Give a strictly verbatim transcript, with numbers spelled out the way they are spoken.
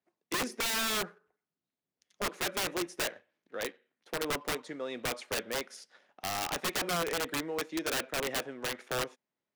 is there, look, Fred VanVleet's there, right? twenty-one point two million bucks Fred makes. Uh, I think I'm in agreement with you that I'd probably have him ranked fourth.